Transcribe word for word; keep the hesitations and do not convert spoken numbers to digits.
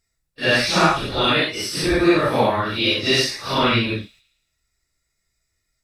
The desktop deployment is typically performed via disk cloning